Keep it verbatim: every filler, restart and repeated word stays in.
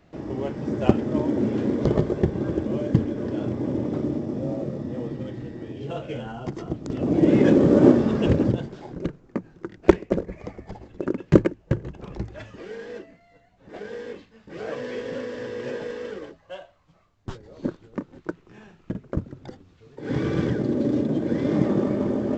What the stop called? Ja,